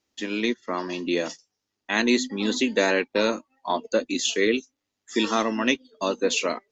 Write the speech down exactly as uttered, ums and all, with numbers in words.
originally from India, and is music director of the Israel Philharmonic Orchestra.